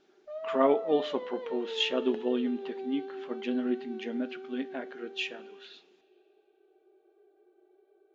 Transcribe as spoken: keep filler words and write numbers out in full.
Crow also proposed shadow volume technique for generating geometrically accurate shadows.